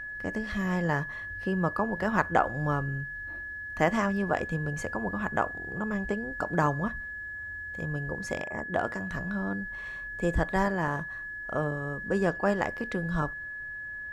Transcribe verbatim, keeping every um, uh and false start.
Cái thứ hai là khi mà có một cái hoạt động mà thể thao như vậy thì mình sẽ có một cái hoạt động nó mang tính cộng đồng á, thì mình cũng sẽ đỡ căng thẳng hơn. Thì thật ra là uh, bây giờ quay lại cái trường hợp